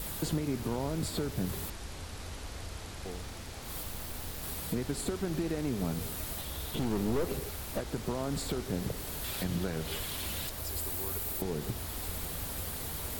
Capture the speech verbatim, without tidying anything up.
Jesus made a bronze serpent. And if the serpent bit anyone, he would look at the bronze serpent and live. This is the word of the Lord.